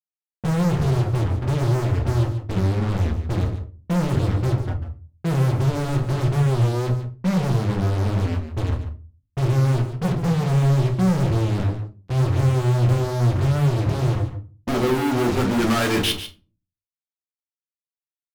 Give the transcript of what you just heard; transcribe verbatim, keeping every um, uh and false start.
The rulers of the United States.